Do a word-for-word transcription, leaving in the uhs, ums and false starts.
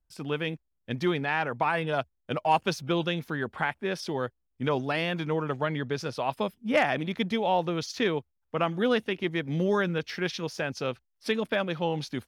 living and doing that, or buying a an office building for your practice, or, you know, land in order to run your business off of. Yeah, I mean, you could do all those too, but I'm really thinking of it more in the traditional sense of single family homes through